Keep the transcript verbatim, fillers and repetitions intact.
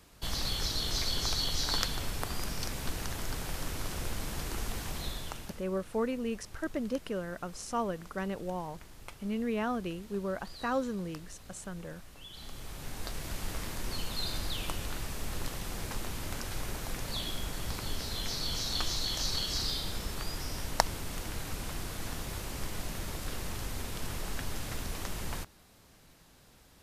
They were forty leagues perpendicular of solid granite wall, and in reality we were a thousand leagues asunder.